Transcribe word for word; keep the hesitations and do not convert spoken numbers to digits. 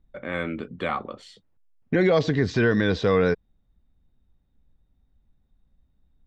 and Dallas. You know, you also consider Minnesota